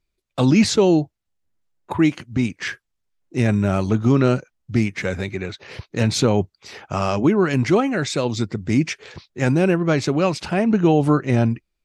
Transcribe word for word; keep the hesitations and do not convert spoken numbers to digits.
Aliso Creek Beach in uh, Laguna Beach, I think it is. And so uh, we were enjoying ourselves at the beach. And then everybody said, well, it's time to go over and